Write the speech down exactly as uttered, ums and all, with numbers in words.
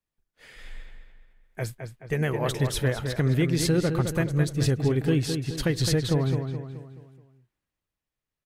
Altså, altså, den er jo den også er lidt svær. svær. Skal man virkelig sidde der konstant, mens de ser Gurli Gris, de tre til seks år?